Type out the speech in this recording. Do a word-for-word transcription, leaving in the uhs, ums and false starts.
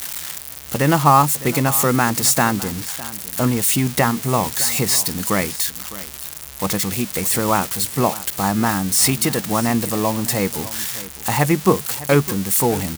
but in a hearth big enough for a man to stand in, only a few damp logs hissed in the grate. What little heat they threw out was blocked by a man seated at one end of a long table, a heavy book open before him.